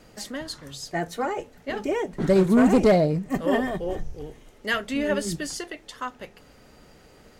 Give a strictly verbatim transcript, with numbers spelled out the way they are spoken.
Maskers. That's right. Yeah. We did. They That's rue right. the day. oh, oh, oh. Now, do you have a specific topic